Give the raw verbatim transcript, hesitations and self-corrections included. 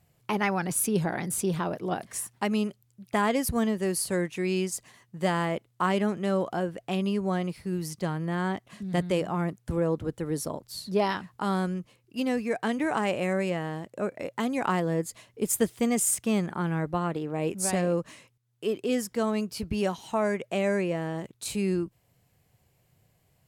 and I want to see her and see how it looks. I mean, that is one of those surgeries that I don't know of anyone who's done that, mm-hmm. that they aren't thrilled with the results. Yeah. Um, you know, your under eye area or, and your eyelids, it's the thinnest skin on our body, right? right? So it is going to be a hard area to